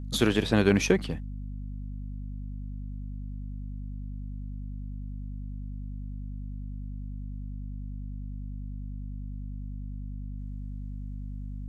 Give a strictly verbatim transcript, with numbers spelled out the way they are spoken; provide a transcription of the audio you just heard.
sürecesine dönüşüyor ki?